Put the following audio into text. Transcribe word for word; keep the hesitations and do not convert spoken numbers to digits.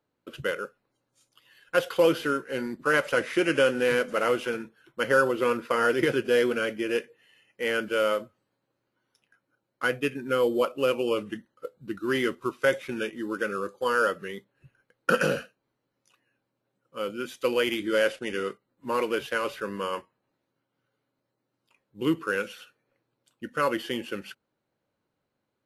looks better. That's closer, and perhaps I should have done that, but I was in, my hair was on fire the other day when I did it, and uh, I didn't know what level of de degree of perfection that you were going to require of me. uh, this is the lady who asked me to model this house from uh, blueprints. You've probably seen some